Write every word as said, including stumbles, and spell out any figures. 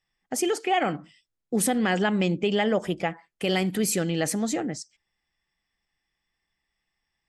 Así los crearon. Usan más la mente y la lógica que la intuición y las emociones.